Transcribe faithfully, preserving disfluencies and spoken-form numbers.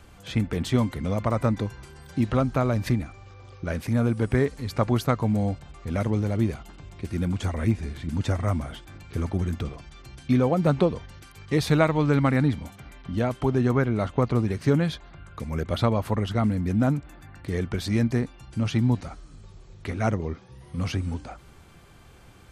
sin pensión, que no da para tanto, y planta la encina. La encina del P P está puesta como el árbol de la vida, que tiene muchas raíces y muchas ramas que lo cubren todo. Y lo aguantan todo. Es el árbol del marianismo. Ya puede llover en las cuatro direcciones, como le pasaba a Forrest Gump en Vietnam, que el presidente no se inmuta, que el árbol no se inmuta.